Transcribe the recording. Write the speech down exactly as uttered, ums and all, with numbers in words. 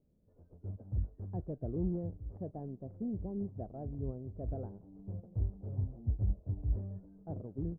A Catalunya, setanta-cinc anys de ràdio en català. A Rubí,